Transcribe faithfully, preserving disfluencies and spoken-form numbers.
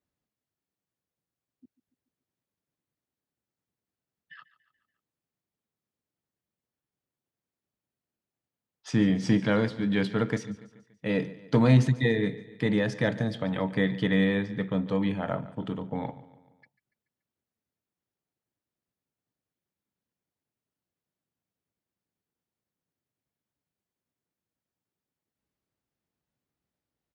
Sí, sí, claro, esp- yo espero que sí. Eh, tú me dijiste que querías quedarte en España o que quieres de pronto viajar a futuro como...